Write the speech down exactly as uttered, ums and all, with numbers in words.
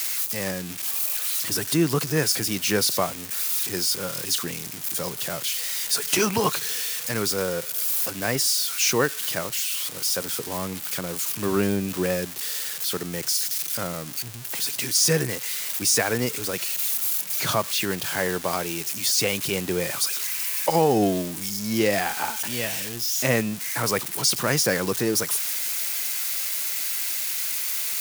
And he's like, dude, look at this, because he had just bought his uh, his green velvet couch. He's like, dude, look, and it was a a nice short couch, seven foot long, kind of maroon red, sort of mixed. Um, mm-hmm. He's like, dude, sit in it. We sat in it. It was like cupped your entire body. It, you sank into it. I was like, oh yeah, yeah. It was, and I was like, what's the price tag? I looked at it. It was like